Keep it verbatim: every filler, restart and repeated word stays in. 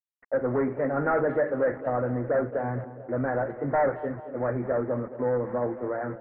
at the weekend. I know they get the red card and he goes down Lamela. It's embarrassing the way he goes on the floor and rolls around.